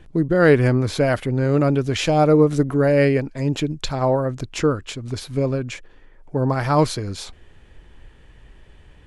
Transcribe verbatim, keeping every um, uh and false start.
We buried him this afternoon under the shadow of the gray and ancient tower of the church of this village, where my house is.